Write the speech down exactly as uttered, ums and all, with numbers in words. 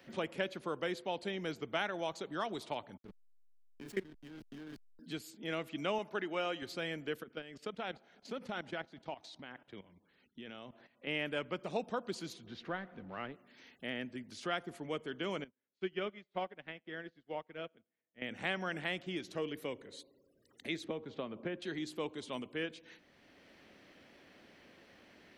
play catcher for a baseball team, as the batter walks up, you're always talking to them. You're just, you know, if you know them pretty well, you're saying different things. Sometimes, sometimes you actually talk smack to them, you know. And uh, but the whole purpose is to distract them, right? And to distract them from what they're doing. And so Yogi's talking to Hank Aaron as he's walking up, and, and hammering Hank, he is totally focused. He's focused on the pitcher. He's focused on the pitch.